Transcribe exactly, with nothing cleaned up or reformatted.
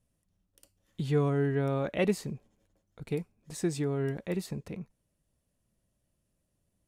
your uh, Edison. Okay, this is your Edison thing.